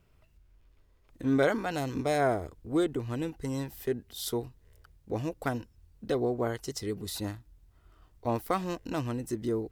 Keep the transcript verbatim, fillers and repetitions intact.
Mmarima na mbaa a woedu hɔn mpanyimfe so wɔ ho kwan dɛ wɔware kyekyere abusua. Wɔmmfa ho na hɔn dze bio.